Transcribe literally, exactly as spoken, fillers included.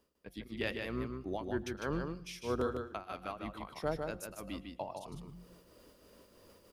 If you can get him longer term, shorter uh, value contract, that's, that would be awesome.